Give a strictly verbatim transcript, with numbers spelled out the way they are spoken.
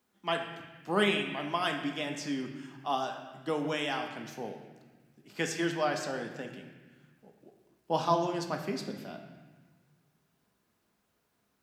my brain, my mind began to uh, go way out of control. Because here's what I started thinking. Well, how long has my face been fat?